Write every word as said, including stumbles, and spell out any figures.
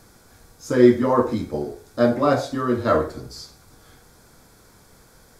Save your people and bless your inheritance.